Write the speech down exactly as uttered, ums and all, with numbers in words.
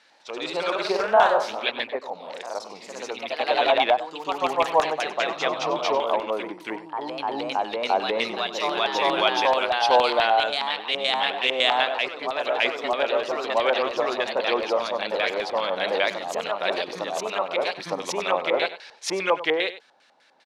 Estoy diciendo que hicieron nada, simplemente como estas coincidencias místicas de la vida, tu uniforme se parecía mucho a uno de Big Three. A Lenin, igual, Cholas, Medea, ahí tú a ver, a ver, hoy solo ya está Joe Johnson en el regreso en el drag, sino que, sino que